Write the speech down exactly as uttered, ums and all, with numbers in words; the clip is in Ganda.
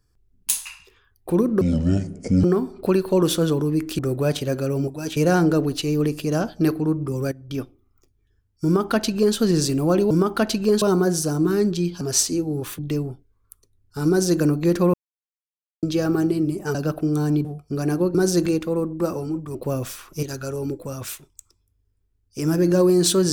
Ku ludda luno kuliko olusozi olubikkidde ogwa kiragala omugwa era nga bwe kyeyolekera ne ku ludda olwa ddyo. Mu makkati g'ensozi zino waliwo mu makkati g'ensozi amazzi amangi amasiiwuufu ddewo. Amazzi gano geetooloddwa amayinja amanene agakuŋŋaaniddwa nga nago amazzi geetooloddwa omuddo omukwafu, kiragala omukwafu. Emabega w'ensozi